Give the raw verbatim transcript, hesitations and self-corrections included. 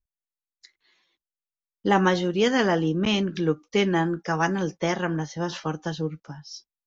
La majoria de l'aliment l'obtenen cavant el terra amb les seves fortes urpes.